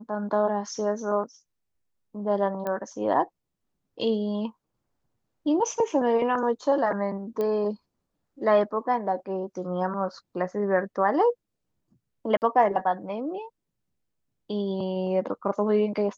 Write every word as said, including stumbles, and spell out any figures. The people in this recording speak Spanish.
tanto graciosos de la universidad. Y, y no sé, se me vino mucho a la mente la época en la que teníamos clases virtuales, en la época de la pandemia. Y recuerdo muy bien que